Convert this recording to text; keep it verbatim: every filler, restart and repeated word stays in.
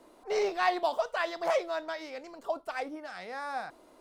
นี่ไงบอกเข้าใจยังไม่ให้เงินมาอีกอันนี้มันเข้าใจที่ไหนอะ